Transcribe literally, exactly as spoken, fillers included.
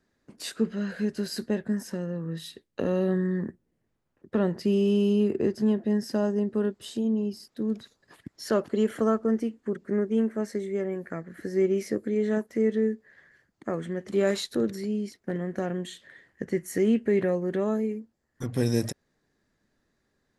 Desculpa, eu estou super cansada hoje. Ahm, pronto, e eu tinha pensado em pôr a piscina e isso tudo. Só queria falar contigo porque no dia em que vocês vierem cá para fazer isso, eu queria já ter eh, pá, os materiais todos e isso, para não estarmos a ter de sair para ir ao Leroy. A perder tempo.